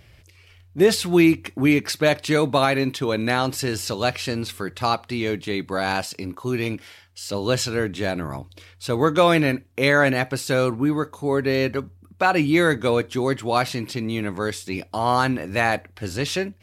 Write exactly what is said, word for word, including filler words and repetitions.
This week, we expect Joe Biden to announce his selections for top D O J brass, including Solicitor General. So we're going to air an episode we recorded about a year ago at George Washington University on that position.